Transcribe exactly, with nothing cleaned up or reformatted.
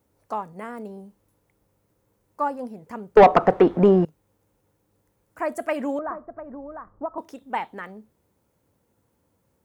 ก่อนหน้านี้ก็ยังเห็นทำตัวปกติดีใครจะไปรู้ล่ะจะไปรู้ล่ะว่าเขาคิดแบบนั้น